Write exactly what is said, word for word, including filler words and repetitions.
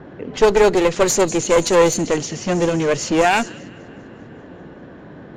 Yo creo que el esfuerzo que se ha hecho de descentralización de la universidad